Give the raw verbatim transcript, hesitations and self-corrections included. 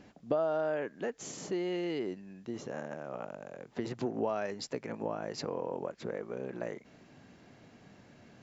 But let's say in this uh Facebook wise, Instagram wise, or whatsoever, like